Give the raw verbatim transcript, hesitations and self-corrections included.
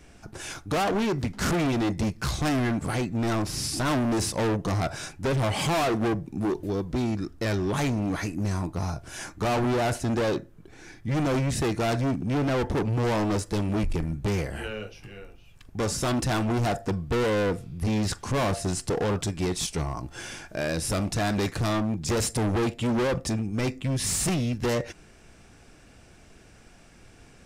God, we are decreeing and declaring right now soundness, oh God, that her heart will, will, will be enlightened right now, God. God, we asking that, you know, you say, God, you, you never put more on us than we can bear. Yes, yes. But sometimes we have to bear these crosses to order to get strong. Uh, sometimes they come just to wake you up, to make you see that